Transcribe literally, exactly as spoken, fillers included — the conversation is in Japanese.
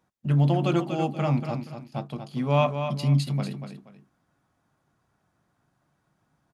で、もともと旅行プラン立てた時は、いちにちとかで